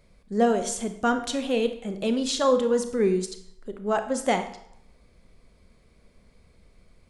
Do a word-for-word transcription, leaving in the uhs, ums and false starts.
Lois had bumped her head and Emmy's shoulder was bruised, but what was that?